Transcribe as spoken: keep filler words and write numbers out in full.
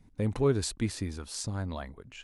They employed a species of sign language